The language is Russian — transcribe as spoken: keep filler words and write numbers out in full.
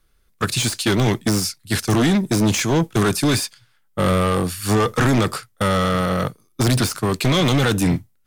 практически ну, из каких-то руин, из ничего превратилась в рынок зрительского кино номер один.